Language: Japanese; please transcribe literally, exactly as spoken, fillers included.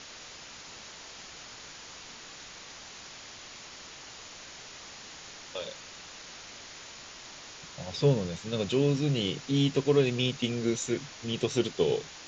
はい。あ、そうなんですね。なんか上手に、いいところでミーティングす、ミートすると、